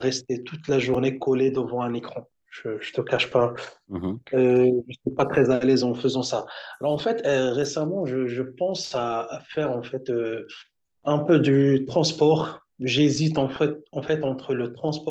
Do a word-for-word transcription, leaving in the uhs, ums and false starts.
rester toute la journée collé devant un écran. Je ne te cache pas. Mm-hmm. Euh, je ne suis pas très à l'aise en faisant ça. Alors, en fait, euh, récemment, je, je pense à, à faire en fait, euh, un peu du transport. J'hésite en fait, en fait entre le transport